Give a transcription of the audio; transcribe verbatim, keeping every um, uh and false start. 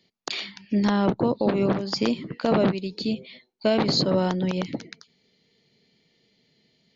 ntabwo ubuyobozi bw ababirigi bwabisobanuye